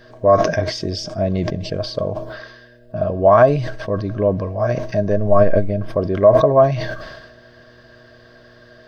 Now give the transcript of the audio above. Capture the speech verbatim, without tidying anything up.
what axis I need in here. So uh, Y for the global Y, and then Y again for the local Y.